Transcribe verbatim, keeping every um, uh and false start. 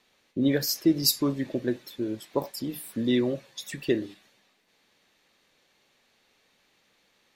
L'université dispose du complexe sportif Léon Štukelj.